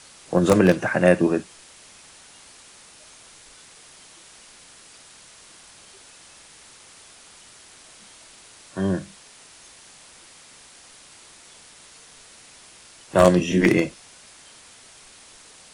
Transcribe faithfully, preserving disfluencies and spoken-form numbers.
ونظام الامتحانات وكده. امم اه، مش جي بي ايه.